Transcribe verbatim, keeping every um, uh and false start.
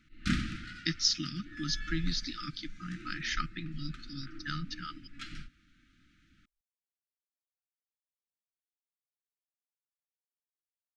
Its lot was previously occupied by a shopping mall called Downtown Mall.